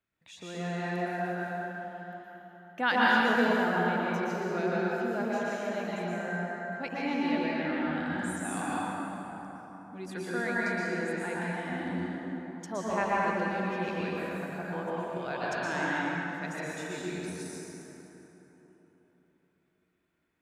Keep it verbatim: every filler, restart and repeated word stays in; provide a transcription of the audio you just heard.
Actually, I've gotten a few behind to a few extra things that are quite handy about marijuana. So, what he's referring to is I can telepathically communicate with a couple of people at a time if I so choose.